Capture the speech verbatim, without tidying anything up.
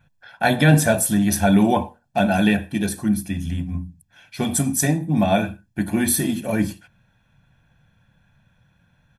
Ein ganz herzliches Hallo an alle, die das Kunstlied lieben. Schon zum zehnten Mal begrüße ich euch